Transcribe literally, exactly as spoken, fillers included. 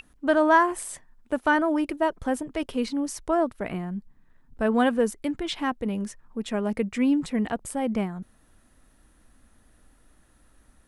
But alas, the final week of that pleasant vacation was spoiled for Anne by one of those impish happenings which are like a dream turned upside down.